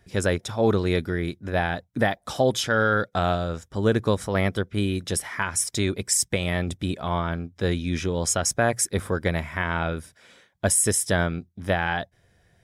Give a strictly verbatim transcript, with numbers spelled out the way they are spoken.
because I totally agree that that culture of political philanthropy just has to expand beyond the usual suspects if we're going to have a system that